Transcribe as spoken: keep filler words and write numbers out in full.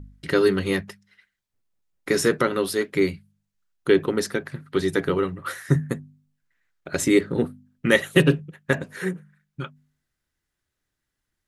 Complicado, imagínate. Que sepan, no sé, que, que comes caca, pues sí está cabrón, ¿no? Así, un-